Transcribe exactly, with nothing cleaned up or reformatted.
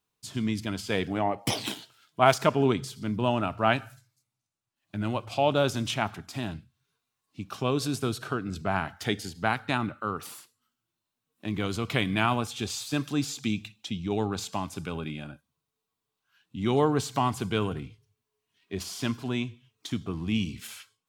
whom he's going to save. And we all, last couple of weeks, been blowing up, right? And then what Paul does in chapter ten, he closes those curtains back, takes us back down to earth, and goes, okay, now let's just simply speak to your responsibility in it. Your responsibility is simply to believe